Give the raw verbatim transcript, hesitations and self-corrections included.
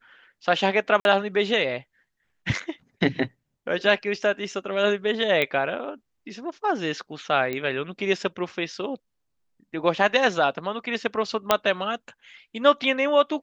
Só achava que ele trabalhava no I B G E. Eu achava que o estatístico só trabalhava no I B G E, cara. Eu, isso eu vou fazer esse curso aí, velho. Eu não queria ser professor. Eu gostava de exata, mas eu não queria ser professor de matemática. E não tinha nenhum outro